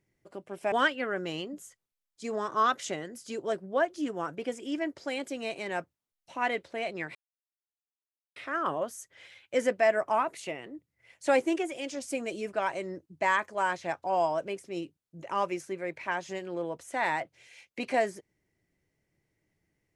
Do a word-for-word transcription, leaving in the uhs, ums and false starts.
profession. Want your remains? Do you want options? Do you like, what do you want? Because even planting it in a potted plant in your house is a better option. So I think it's interesting that you've gotten backlash at all. It makes me obviously very passionate and a little upset, because